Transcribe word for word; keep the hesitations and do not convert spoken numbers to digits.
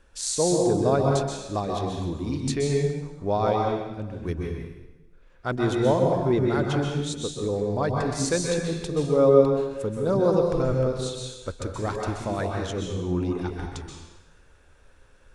Sole delight lies in good eating, wine, and women, and is one who imagines that the Almighty sent him into the world for no other purpose but to gratify his unruly appetite.